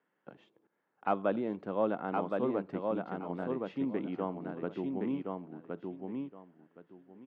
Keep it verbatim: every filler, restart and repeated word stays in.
داشت. اولی انتقال عناصر و انتقال عناصر و چین به ایران بود و دومی ایران بود و دومی